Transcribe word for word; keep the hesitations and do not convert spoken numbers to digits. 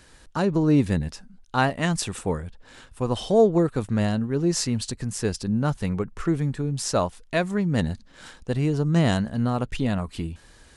I believe in it. I answer for it, for the whole work of man really seems to consist in nothing but proving to himself every minute that he is a man and not a piano key.